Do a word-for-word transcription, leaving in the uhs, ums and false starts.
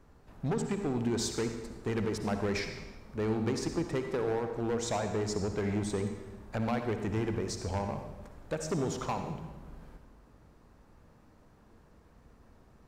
Most people will do a straight database migration. They will basically take their Oracle or Sybase or what they're using and migrate the database to HANA. That's the most common.